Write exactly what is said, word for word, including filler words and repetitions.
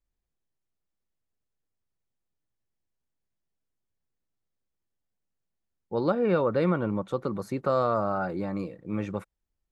والله هو دايما الماتشات البسيطة، يعني مش